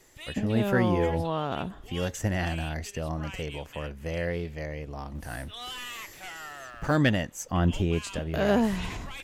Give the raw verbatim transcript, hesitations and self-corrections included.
Fortunately no. for you, Felix and Anna are still on the table for a very, very long time. Permanence on T H W. Ugh.